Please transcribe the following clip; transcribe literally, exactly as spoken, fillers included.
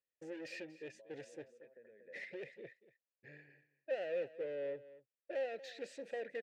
Bu işin esprisi. Ya, evet, eee, eee, açıkçası fark